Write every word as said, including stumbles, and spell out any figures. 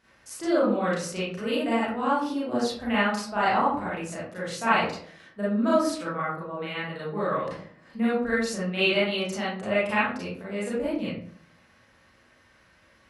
Still more distinctly, that while he was pronounced by all parties at first sight the most remarkable man in the world, no person made any attempt at accounting for his opinion.